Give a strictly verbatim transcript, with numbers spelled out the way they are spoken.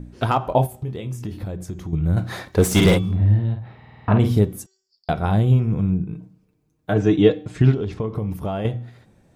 habe oft mit Ängstlichkeit zu tun, ne? Dass die denken, hä, kann ich jetzt rein? Und also ihr fühlt euch vollkommen frei.